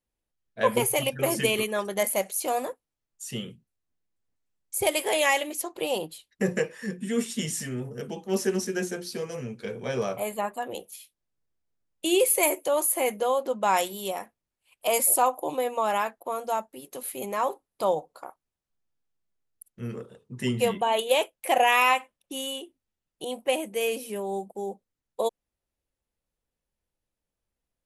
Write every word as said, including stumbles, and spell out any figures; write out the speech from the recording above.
É bom Porque se ele pelos perder, ele não me decepciona. Sim. Se ele ganhar, ele me surpreende. Justíssimo. É bom que você não se decepciona nunca. Vai lá. Exatamente. E ser torcedor do Bahia é só comemorar quando o apito final toca. Hum, Porque o Entendi. Bahia é craque em perder jogo.